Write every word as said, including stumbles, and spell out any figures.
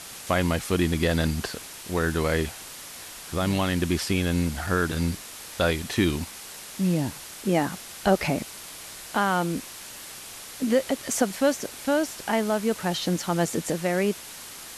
find my footing again, and where do I, because I'm wanting to be seen and heard and valued too. Yeah, yeah, okay. Um, the, so first, first, I love your question, Thomas. It's a very